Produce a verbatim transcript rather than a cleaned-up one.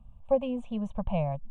For these he was prepared.